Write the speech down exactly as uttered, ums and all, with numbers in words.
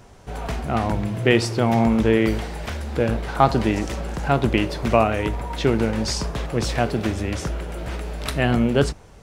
um, based on the, the heartbeat, heartbeat by children with heart disease. And that's